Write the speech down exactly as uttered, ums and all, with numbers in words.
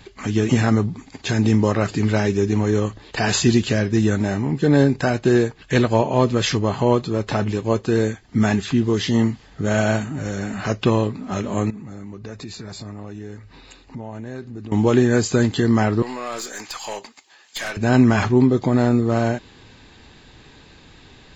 اگر این همه چندین بار رفتیم رأی دادیم آیا تأثیری کرده یا نه. ممکنه تحت القاءات و شبهات و تبلیغات منفی باشیم و حتی الان مدتی است رسانه‌های معاند به دنبال این هستن که مردم را از انتخاب کردن محروم بکنن و